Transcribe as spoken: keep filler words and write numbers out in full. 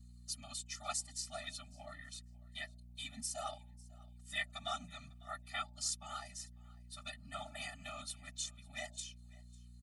his most trusted slaves and warriors. Yet, even so, thick among them are countless spies, so that no man knows which to be which.